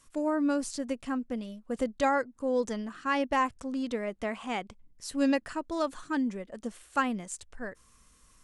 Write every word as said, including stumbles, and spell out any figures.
foremost of the company, with a dark golden, high-backed leader at their head, swim a couple of hundred of the finest perch.